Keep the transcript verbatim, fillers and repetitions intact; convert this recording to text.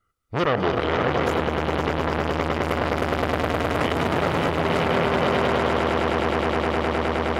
Мы работаем.